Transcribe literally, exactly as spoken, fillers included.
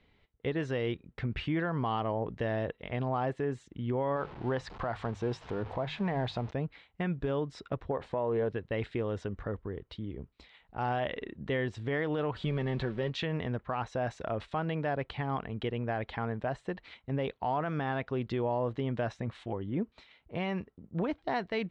It is a computer model that analyzes your risk preferences through a questionnaire or something and builds a portfolio that they feel is appropriate to you. Uh, there's very little human intervention in the process of funding that account and getting that account invested, and they automatically do all of the investing for you. And with that, they